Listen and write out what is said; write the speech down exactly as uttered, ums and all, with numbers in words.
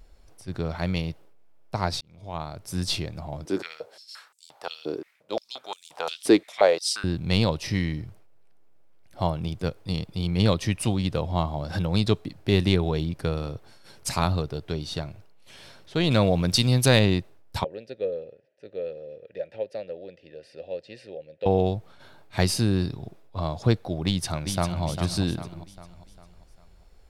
这个还没大型化之前哦，这个你的如如果你的这块是没有去哦，你的你你没有去注意的话哦，很容易就被列为一个查核的对象。所以呢，我们今天在讨论这个这个两套账的问题的时候，其实我们都还是呃会鼓励厂商哈，就是